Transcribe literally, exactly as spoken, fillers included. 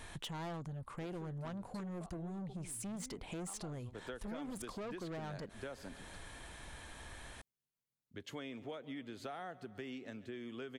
A child in a cradle in one corner of the room, he seized it hastily, threw his cloak around it. Doesn't it? Between what you desire to be and do, living